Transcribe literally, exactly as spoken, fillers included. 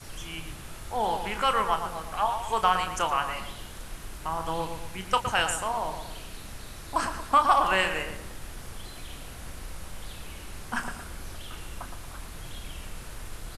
이, 어, 밀가루를 만든 건데, 아, 그거 난 인정 안 해. 아, 너 밀떡파였어? 왜, 왜?